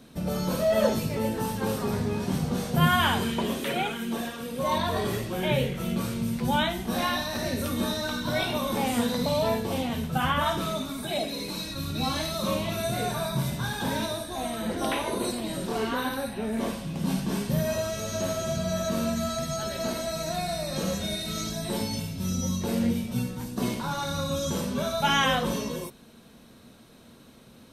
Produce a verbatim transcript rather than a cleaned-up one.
Five, six, seven, eight. One, and two, three, and four, and five, six. One, and two, three, and four, and five, good.